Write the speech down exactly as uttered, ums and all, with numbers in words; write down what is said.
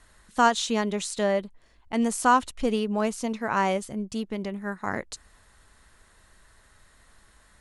thought she understood, and the soft pity moistened her eyes and deepened in her heart.